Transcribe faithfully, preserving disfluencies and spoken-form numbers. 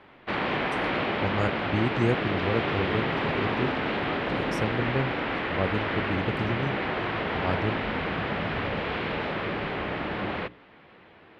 لما بيجي ياكل الولد او البنت الاتنين دول اقسام بالله، وبعدين خد بايدك اليمين، وبعدين